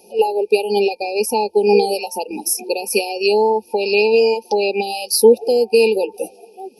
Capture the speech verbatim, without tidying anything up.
La golpearon en la cabeza con una de las armas. Gracias a Dios fue leve, fue más el susto que el golpe.